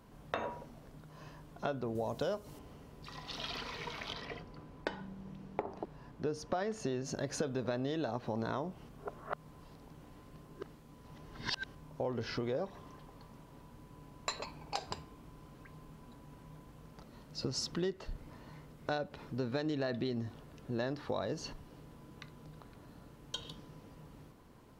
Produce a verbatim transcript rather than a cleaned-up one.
Add the water. The spices, except the vanilla for now. All the sugar. So split up the vanilla bean lengthwise.